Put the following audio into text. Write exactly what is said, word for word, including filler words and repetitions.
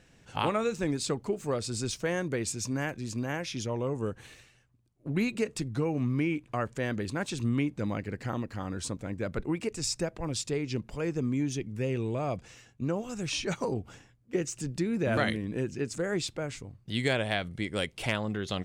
Uh, One other thing that's so cool for us is this fan base, this nat- these Nashies all over. We get to go meet our fan base, not just meet them like at a Comic-Con or something like that, but we get to step on a stage and play the music they love. No other show gets to do that. Right. I mean, it's it's very special. You got to have be, like calendars on